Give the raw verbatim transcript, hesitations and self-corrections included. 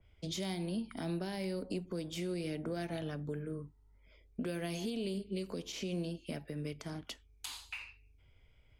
kijani ambayo ipo juu ya duara la buluu. Duara hili liko chini ya pembe tatu.